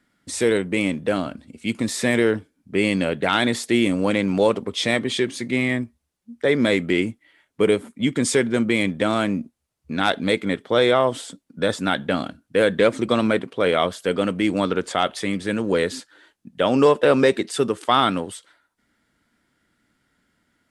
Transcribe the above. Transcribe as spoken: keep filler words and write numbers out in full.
consider being done. If you consider being a dynasty and winning multiple championships again, they may be. But if you consider them being done, not making it playoffs, that's not done. They're definitely going to make the playoffs. They're going to be one of the top teams in the West. Don't know if they'll make it to the finals.